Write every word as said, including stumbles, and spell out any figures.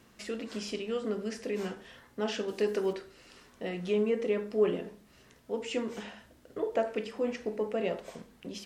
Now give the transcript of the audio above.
Все-таки серьезно выстроена наша вот эта вот геометрия поля. В общем, ну так потихонечку по порядку.